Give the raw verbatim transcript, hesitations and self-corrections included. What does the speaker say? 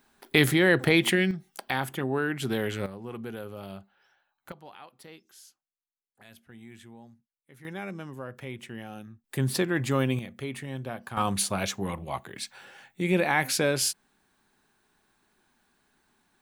If you're a patron, afterwards, there's a little bit of a couple outtakes, as per usual. If you're not a member of our Patreon, consider joining at patreon.com slash worldwalkers. You get access